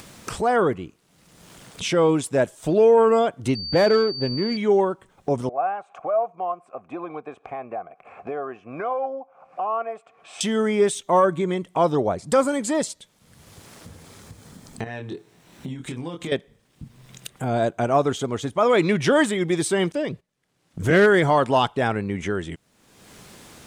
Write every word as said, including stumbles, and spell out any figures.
Clarity shows that Florida did better than New York over the last twelve months of dealing with this pandemic. There is no honest, serious argument otherwise. It doesn't exist. And you can look at, uh, at at other similar states. By the way, New Jersey would be the same thing. Very hard lockdown in New Jersey.